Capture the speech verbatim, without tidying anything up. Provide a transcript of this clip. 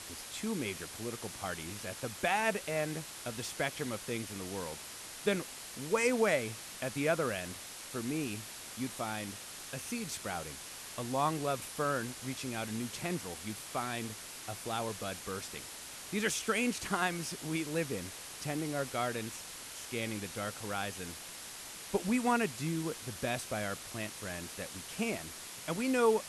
with two major political parties at the bad end of the spectrum of things in the world, then way, way at the other end, for me, you'd find a seed sprouting, a long-loved fern reaching out a new tendril. You'd find a flower bud bursting. These are strange times we live in, tending our gardens, scanning the dark horizon. But we want to do the best by our plant friends that we can. And we know